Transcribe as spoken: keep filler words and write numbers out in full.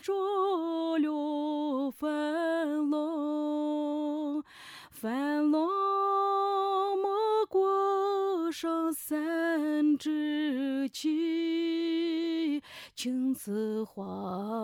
trôi lô phan lô phan lô mơ qua sông san zhi qi 青子花